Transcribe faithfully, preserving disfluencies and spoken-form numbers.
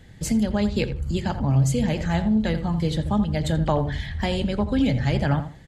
新嘅威脅以及俄羅斯喺太空對抗技術方面嘅進步，係美國官員喺特朗